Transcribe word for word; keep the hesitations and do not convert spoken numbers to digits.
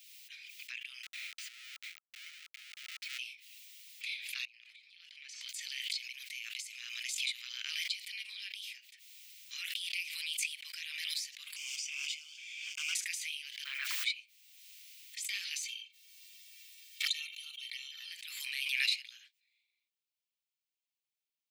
Pořád byla bledá, ale trochu méně našedlá.